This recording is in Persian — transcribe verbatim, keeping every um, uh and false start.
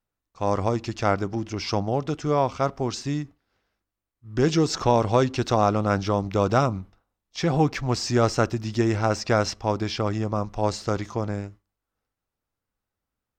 کارهایی که کرده بود رو شمرد و توی آخر پرسید بجز کارهایی که تا الان انجام دادم چه حکم و سیاست دیگه‌ای هست که از پادشاهی من پاسداری کنه؟